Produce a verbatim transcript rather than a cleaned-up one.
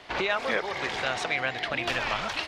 Yeah, I'm on board with uh, something around the twenty minute mark.